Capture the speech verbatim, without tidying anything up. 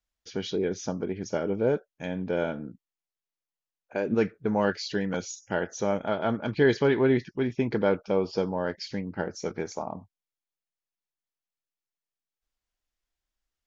especially as somebody who's out of it, and um, uh, like the more extremist parts. So I, I'm I'm curious, what do you, what do you what do you think about those uh, more extreme parts of Islam?